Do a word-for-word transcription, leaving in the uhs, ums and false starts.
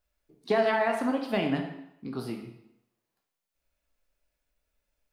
Que já é a semana que vem, né? Inclusive.